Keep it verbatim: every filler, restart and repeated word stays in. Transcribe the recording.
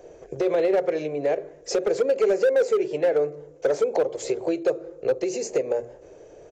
De manera preliminar, se presume que las llamas se originaron tras un cortocircuito. Noticias Tema.